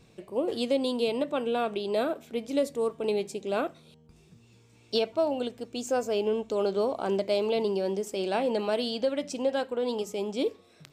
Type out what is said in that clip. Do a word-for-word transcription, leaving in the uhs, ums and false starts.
இருக்கும். இதை நீங்கள் என்ன பண்ணலாம் அப்படின்னா ஃப்ரிட்ஜில் ஸ்டோர் பண்ணி வச்சுக்கலாம். எப்போ உங்களுக்கு பீஸா செய்யணும்னு தோணுதோ அந்த டைமில் நீங்கள் வந்து செய்யலாம். இந்த மாதிரி இதை விட சின்னதாக கூட நீங்கள் செஞ்சு